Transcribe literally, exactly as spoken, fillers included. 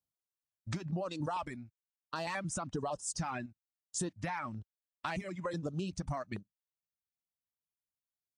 Good morning, Robin. I am Sumter Rothstein. Sit down. I hear you were in the meat department.